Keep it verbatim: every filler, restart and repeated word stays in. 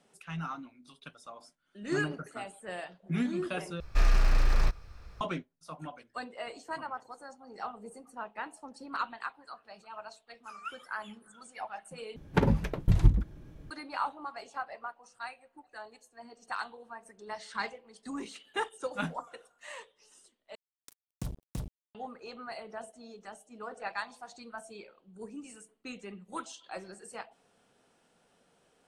Keine Ahnung, sucht dir was aus. Lügenpresse. Lügenpresse. Mobbing, ist auch Mobbing. Und äh, ich fand aber trotzdem, das muss ich auch noch, wir sind zwar ganz vom Thema ab, mein Akku ist auch gleich leer, aber das sprechen wir noch kurz an, das muss ich auch erzählen. Wurde mir auch nochmal, weil ich habe Marco Schrei geguckt, am liebsten hätte ich da angerufen und gesagt, schaltet mich durch, sofort. Warum eben, dass die, dass die Leute ja gar nicht verstehen, was sie, wohin dieses Bild denn rutscht. Also das ist ja